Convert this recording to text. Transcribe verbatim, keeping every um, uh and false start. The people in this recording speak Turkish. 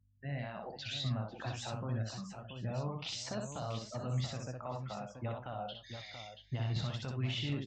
Veya otursunlar birkaç saat oynasınlar. Ya o kişisel sağlık, adam istese kalkar, yatar. Yani sonuçta bu işi